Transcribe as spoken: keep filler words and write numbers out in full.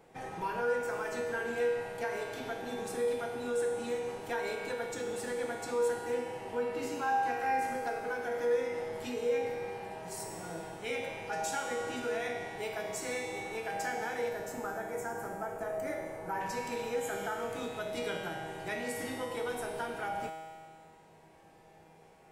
मानव एक सामाजिक प्राणी है। क्या एक की पत्नी दूसरे की पत्नी हो सकती है? क्या एक के बच्चे दूसरे के बच्चे हो सकते हैं? वो इतनी सी बात कहता है इसमें कल्पना करते हुए कि एक एक अच्छा व्यक्ति जो है एक अच्छे एक अच्छा नर एक अच्छी मादा के साथ संपर्क करके राज्य के लिए संतानों की उत्पत्ति करता है, यानी स्त्री को केवल संतान प्राप्ति